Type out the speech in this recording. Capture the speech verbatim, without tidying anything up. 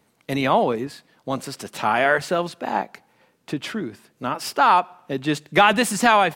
And he always wants us to tie ourselves back to truth, not stop at just, God, this is how I